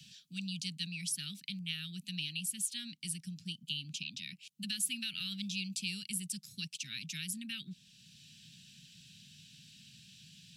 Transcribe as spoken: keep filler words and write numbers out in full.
when you did them yourself, and now with the Mani system is a complete game changer. The best thing about Olive and June too is it's a quick dry. It dries in about